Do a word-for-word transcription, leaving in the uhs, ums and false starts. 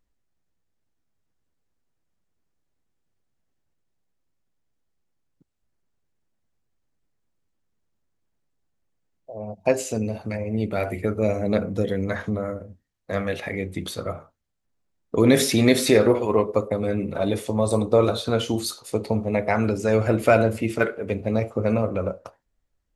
آه، حاسس إن إحنا يعني بعد كده هنقدر إن إحنا نعمل الحاجات دي بصراحة. ونفسي نفسي أروح أوروبا كمان، ألف في معظم الدول عشان أشوف ثقافتهم هناك عاملة إزاي، وهل فعلا في فرق بين هناك وهنا ولا لأ.